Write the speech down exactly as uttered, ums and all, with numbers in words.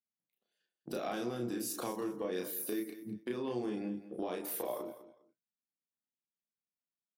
The island is covered by a thick, billowing white fog.